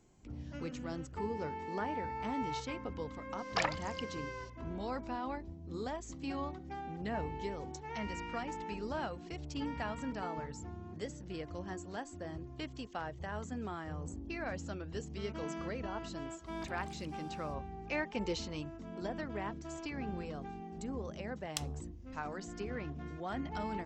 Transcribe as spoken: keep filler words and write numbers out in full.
which runs cooler, lighter, and is shapeable for optimum packaging. More power, less fuel, no guilt, and is priced below fifteen thousand dollars. This vehicle has less than fifty-five thousand miles. Here are some of this vehicle's great options: traction control, air conditioning, leather-wrapped steering wheel, dual airbags, power steering, one owner.